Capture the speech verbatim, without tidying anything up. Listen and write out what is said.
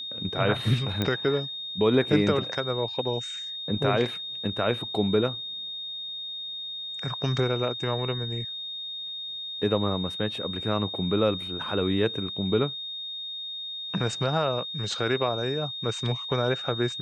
انت عارف. انت كده. بقول لك ايه، انت انت والكنبة وخلاص. انت قول. عارف انت عارف القنبله؟ القنبلة، لا دي معمولة من ايه؟ ايه ده، ما ما سمعتش قبل كده عن القنبله، الحلويات القنبله؟ انا اسمها مش غريبة عليا، بس ممكن اكون عارفها باسم